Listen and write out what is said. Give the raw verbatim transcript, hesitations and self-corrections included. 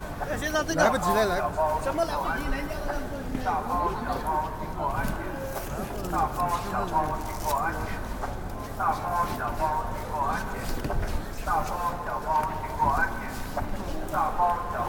先生，这个来不及了，来不及。什么来不及？人家让大包小包经过安检，大包小包经过安检，大包小包经过安检，大包小包经过安检，大包小。